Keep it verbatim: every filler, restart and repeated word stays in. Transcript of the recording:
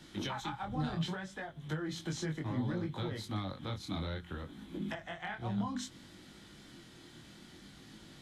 I, I want to no. address that very specifically, oh, really quick. That's not, that's not accurate. A, a, a, yeah. Amongst